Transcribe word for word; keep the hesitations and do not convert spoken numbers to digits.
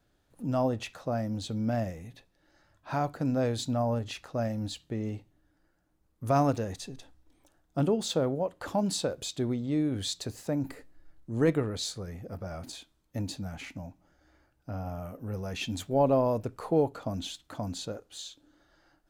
knowledge claims are made, how can those knowledge claims be validated? And also, what concepts do we use to think rigorously about international uh, relations? What are the core con concepts